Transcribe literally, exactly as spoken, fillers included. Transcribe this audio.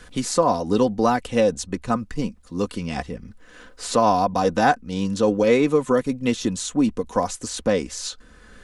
He saw little black heads become pink looking at him, saw by that means a wave of recognition sweep across the space.